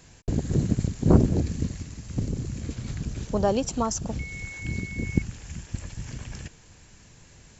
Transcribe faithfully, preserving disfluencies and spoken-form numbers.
удалить маску